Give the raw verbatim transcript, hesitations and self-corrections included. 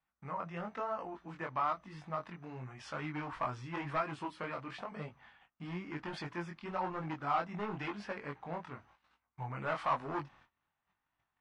Não adianta os debates na tribuna. Isso aí eu fazia e vários outros vereadores também. E eu tenho certeza que na unanimidade nenhum deles é, é contra, não é a favor